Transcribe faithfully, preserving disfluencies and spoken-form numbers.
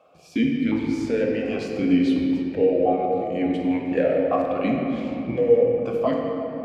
Сикът се Media Studies от по-ланг и основния автори, но de facto